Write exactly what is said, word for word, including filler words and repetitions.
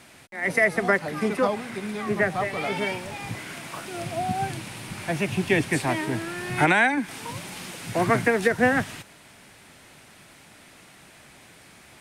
ऐसे ऐसे बैठ खींचो इधर से, ऐसे खींचो इसके साथ में, है ना? पापा की तरफ देखो ना।